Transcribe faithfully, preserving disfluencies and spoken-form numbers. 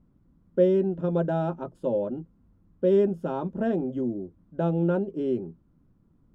เป็นธรรมดาอักษรเป็นสามแพร่งอยู่ดังนั้นเอง